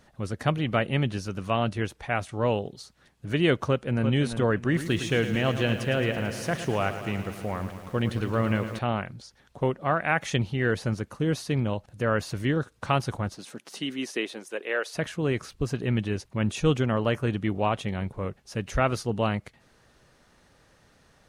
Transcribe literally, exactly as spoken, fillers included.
and was accompanied by images of the volunteers' past roles. The video clip in the news story briefly showed male genitalia and a sexual act being performed, according to the Roanoke Times. Quote, "Our action here sends a clear signal that there are severe consequences for T V stations that air sexually explicit images when children are likely to be watching," unquote, said Travis LeBlanc.